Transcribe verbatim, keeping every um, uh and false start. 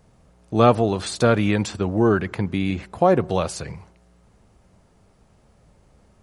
level of study into the Word, it can be quite a blessing.